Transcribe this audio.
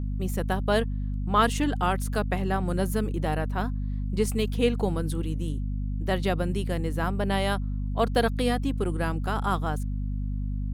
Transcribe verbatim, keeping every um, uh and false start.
می سطح پر martial arts کا پہلا منظم ادارہ تھا جس نے کھیل کو منظوری دی، درجہ بندی کا نظام بنایا اور ترقیاتی پروگرام کا آغاز